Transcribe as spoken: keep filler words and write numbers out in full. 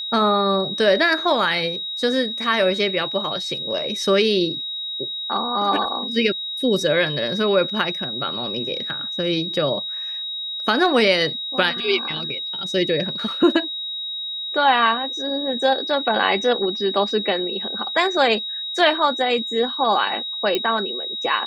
嗯，对，但后来就是他有一些比较不好的行为，所以他不哦，是一个负责任的人，所以我也不太可能把猫咪给他，所以就反正我也本来就也没有哇，给他，所以就也很好。对啊，就是这这本来这五只都是跟你很好，但所以最后这一只后来回到你们家